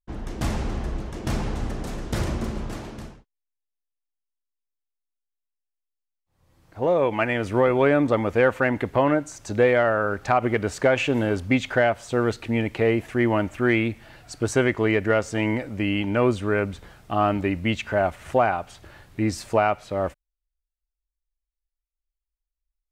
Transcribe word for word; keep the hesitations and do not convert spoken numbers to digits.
Hello, my name is Roy Williams. I'm with Airframe Components. Today our topic of discussion is Beechcraft Service Communique three one three, specifically addressing the nose ribs on the Beechcraft flaps. These flaps are